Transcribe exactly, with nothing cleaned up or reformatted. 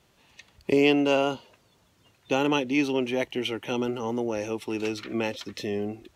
And uh, Dynamite diesel injectors are coming on the way. Hopefully those match the tune.